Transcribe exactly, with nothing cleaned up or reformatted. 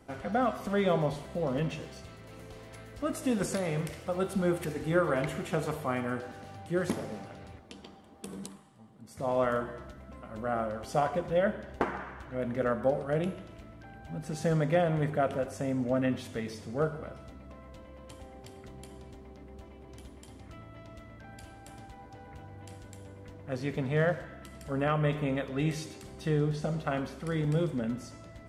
about three, almost four inches. Let's do the same, but let's move to the gear wrench, which has a finer gear set in it. Install our, our, our socket there. Go ahead and get our bolt ready. Let's assume again we've got that same one inch space to work with. As you can hear, we're now making at least two, sometimes three movements